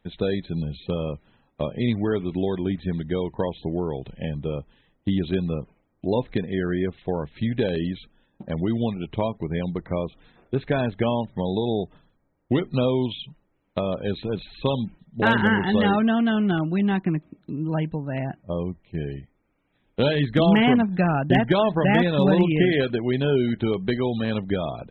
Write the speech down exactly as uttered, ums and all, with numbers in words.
States and is uh, uh, anywhere that the Lord leads him to go across the world. And uh, he is in the Lufkin area for a few days, and we wanted to talk with him because this guy's gone from a little whip nose, uh, as, as some laymen uh, uh, would say. No, no, no, no. We're not going to label that. Okay. Uh, he's gone man from, of God. He's that's, gone from being a little kid that we knew to a big old man of God.